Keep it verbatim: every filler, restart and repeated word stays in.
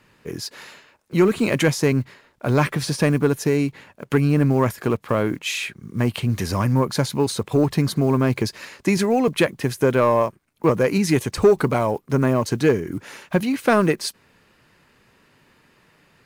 You're looking at addressing a lack of sustainability, bringing in a more ethical approach, making design more accessible, supporting smaller makers. These are all objectives that are, well, they're easier to talk about than they are to do. Have you found it's